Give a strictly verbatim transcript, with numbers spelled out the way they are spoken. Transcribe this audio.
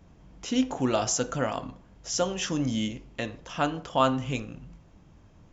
T Kulasekaram Sng Choon Yee and Tan Thuan Heng